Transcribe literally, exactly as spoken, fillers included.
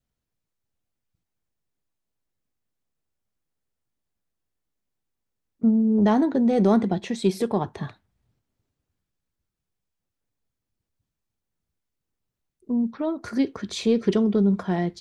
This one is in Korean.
음, 나는 근데 너한테 맞출 수 있을 것 같아. 음, 그럼 그게, 그치. 그 정도는 가야지.